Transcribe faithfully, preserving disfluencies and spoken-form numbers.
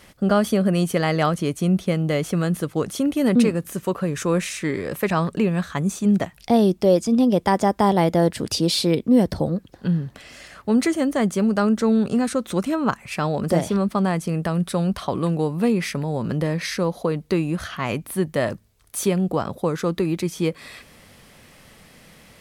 很高兴和您一起来了解今天的新闻字符。今天的这个字符可以说是非常令人寒心的。哎，对，今天给大家带来的主题是虐童。嗯，我们之前在节目当中，应该说昨天晚上我们在新闻放大镜当中讨论过，为什么我们的社会对于孩子的监管，或者说对于这些